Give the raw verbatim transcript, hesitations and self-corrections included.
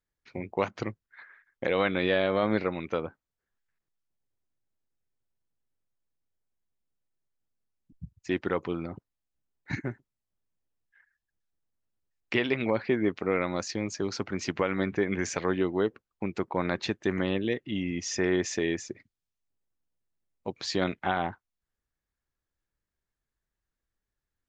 Son cuatro. Pero bueno, ya va mi remontada. Sí, pero pues no. ¿Qué lenguaje de programación se usa principalmente en desarrollo web junto con H T M L y C S S? Opción A,